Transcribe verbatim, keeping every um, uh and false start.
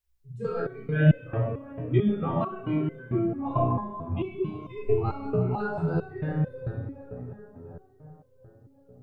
ఉద్యోగ